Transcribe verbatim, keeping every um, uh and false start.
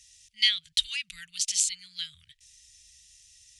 Now the toy bird was to sing alone.